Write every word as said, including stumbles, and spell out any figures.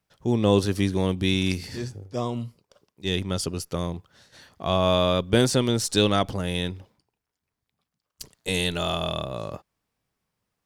Who knows if he's going to be? His thumb. Yeah, he messed up his thumb. Uh, Ben Simmons still not playing, and uh,